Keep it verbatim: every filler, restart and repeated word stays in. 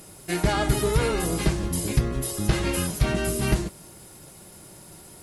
You got the groove.